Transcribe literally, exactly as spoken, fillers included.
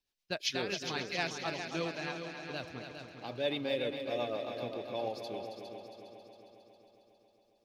That, sure, that is sure. my guess. I don't know that, but that's my guess. I bet he made a, uh, a couple calls to